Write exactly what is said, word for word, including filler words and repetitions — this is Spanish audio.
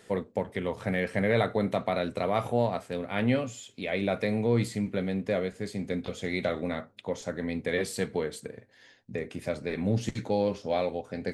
por, porque lo generé, generé la cuenta para el trabajo hace años y ahí la tengo y simplemente a veces intento seguir alguna cosa que me interese, pues de, de quizás de músicos o algo, gente